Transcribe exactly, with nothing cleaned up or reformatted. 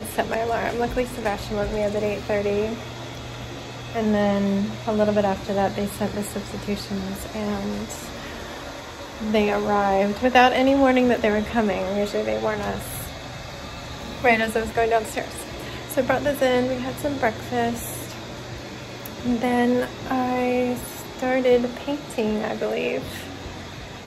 Set my alarm. Luckily Sebastian woke me up at eight thirty. And then a little bit after that they sent the substitutions and they arrived without any warning that they were coming. Usually they warn us right as I was going downstairs. So I brought this in, we had some breakfast. And then I started painting, I believe.